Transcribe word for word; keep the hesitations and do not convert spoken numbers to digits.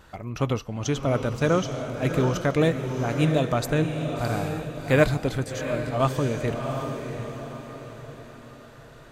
Para nosotros, como si es para terceros, hay que buscarle la guinda al pastel para quedar satisfechos con el trabajo y decir,